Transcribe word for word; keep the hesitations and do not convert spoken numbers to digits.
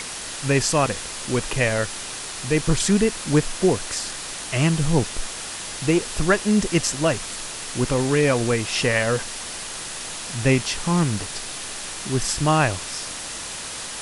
They sought it with care. They pursued it with forks and hope. They threatened its life with a railway share. They charmed it with smiles.